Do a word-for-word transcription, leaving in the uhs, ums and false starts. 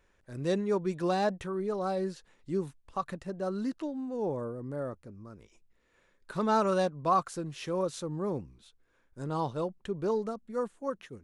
And then you'll be glad to realize you've pocketed a little more American money. Come out of that box and show us some rooms, and I'll help to build up your fortune.